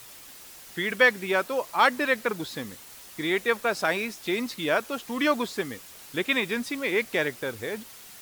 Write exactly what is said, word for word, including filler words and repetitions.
feedback दिया तो art director गुस्से में, क्रिएटिव का साइज चेंज किया तो स्टूडियो गुस्से में, लेकिन एजेंसी में एक कैरेक्टर है